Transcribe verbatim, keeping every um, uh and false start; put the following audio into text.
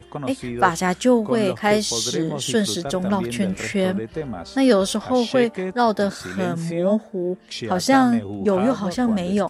诶，大家就会开始顺时钟绕圈圈，那有的时候会绕得很模糊，好像有又好像没有，